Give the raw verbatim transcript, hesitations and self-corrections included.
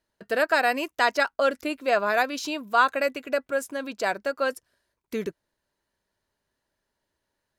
पत्रकारांनी ताच्या अर्थीक वेव्हारांविशीं वांकडे तिकडे प्रस्न विचारतकच तिडक